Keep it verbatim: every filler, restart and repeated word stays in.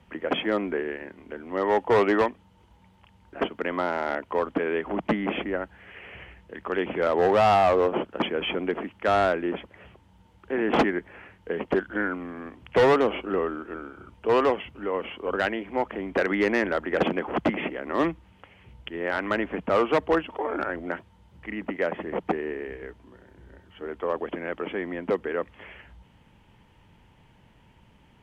aplicación de, del nuevo código, la Suprema Corte de Justicia, el Colegio de Abogados, la Asociación de Fiscales, es decir, este, todos los, los todos los, los organismos que intervienen en la aplicación de justicia, ¿no?, que han manifestado su apoyo con algunas críticas, este, sobre todo a cuestiones de procedimiento, pero